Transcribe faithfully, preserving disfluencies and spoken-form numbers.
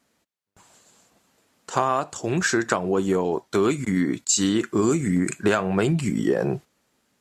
他同时掌握有德语及俄语两门语言。